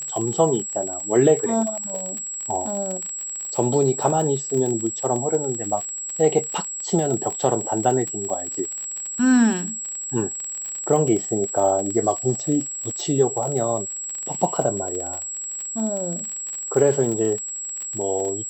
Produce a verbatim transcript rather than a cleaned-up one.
점성이 있잖아. 원래 그래. 어, 어, 어, 전분이 가만히 있으면 물처럼 흐르는데 막 세게 팍 치면 벽처럼 단단해지는 거 알지? 음, 음, 그런 게 있으니까 이게 막 뭉칠, 묻히려고 하면 퍽퍽하단 말이야. 어, 그래서 이제 뭐